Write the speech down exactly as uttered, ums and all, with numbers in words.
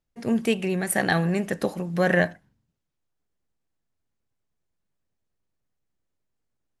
تقوم تجري مثلا او ان انت تخرج بره.